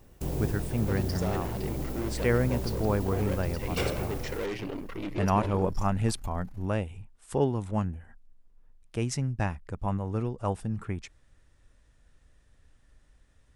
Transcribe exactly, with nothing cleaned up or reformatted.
with her finger in her mouth, staring at the boy where he lay upon his couch. And Otto, upon his part, lay, full of wonder, gazing back upon the little elfin creature.